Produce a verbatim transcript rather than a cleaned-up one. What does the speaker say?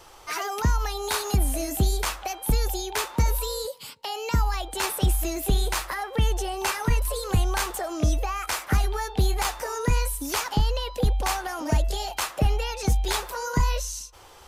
Hello, my name is Susie. That's Susie with a Z. And no, I didn't say Susie. Originality, my mom told me that I would be the coolest. Yep. And if people don't like it, then they're just being foolish.